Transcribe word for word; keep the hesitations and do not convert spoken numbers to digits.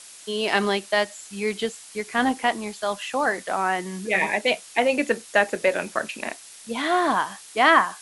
I'm like, that's, you're just, you're kind of cutting yourself short on. Yeah, I think, I think it's a, that's a bit unfortunate. Yeah, yeah.